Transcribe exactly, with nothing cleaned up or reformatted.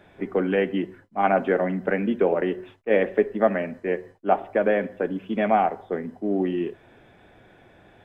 i colleghi manager o imprenditori, che effettivamente la scadenza di fine marzo in cui